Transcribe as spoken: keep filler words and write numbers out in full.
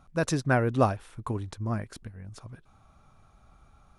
That is married life, according to my experience of it.